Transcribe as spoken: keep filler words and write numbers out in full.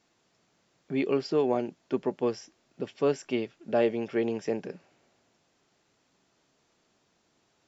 we also want to propose the first cave diving training centre